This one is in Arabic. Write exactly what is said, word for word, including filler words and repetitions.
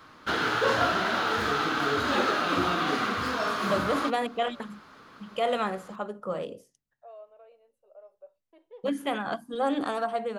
طب بصي بقى نتكلم عن نتكلم عن الصحاب الكويس. اه انا رأيي ننسى القرف ده. بصي انا اصلا انا بحب